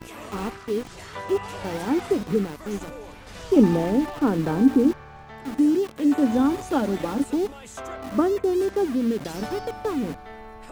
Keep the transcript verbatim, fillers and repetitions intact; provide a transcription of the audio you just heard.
आपके इस ख्याल से घुमाता है कि मैं खानदान के ज़ेरे इंतजाम कारोबार को बंद करने का जिम्मेदार हो सकता हूँ।